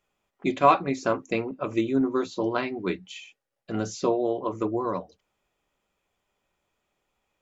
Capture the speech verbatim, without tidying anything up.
You taught me something of the universal language and the soul of the world.